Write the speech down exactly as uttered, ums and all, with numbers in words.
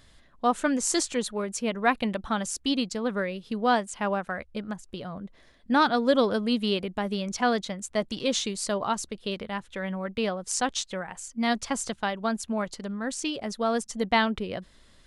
While from the sister's words he had reckoned upon a speedy delivery, he was, however, it must be owned, not a little alleviated by the intelligence that the issue so auspicated after an ordeal of such duress now testified once more to the mercy as well as to the bounty of